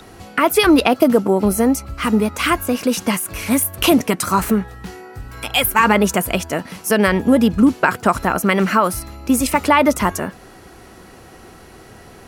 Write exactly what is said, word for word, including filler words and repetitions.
Als wir um die Ecke gebogen sind, haben wir tatsächlich das Christkind getroffen. Es war aber nicht das echte, sondern nur die Blutbach-Tochter aus meinem Haus, die sich verkleidet hatte.